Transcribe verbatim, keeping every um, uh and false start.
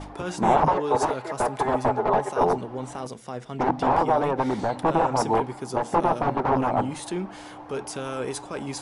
Personally, I was uh, accustomed to using the one thousand or one thousand five hundred D P I, um, simply because of uh, what I'm used to, but uh, it's quite useful.